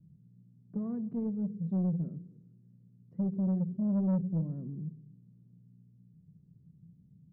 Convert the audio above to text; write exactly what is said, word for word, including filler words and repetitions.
God gave us Jesus, taking a human form.